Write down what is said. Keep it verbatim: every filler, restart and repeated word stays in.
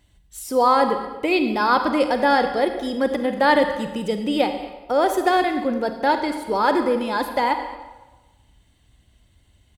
सोआद ते नाप दे अधार पर कीमत निर्धारत कीती जंदी ऐ। असधारण गुणवत्ता ते सोआद देने आस्तै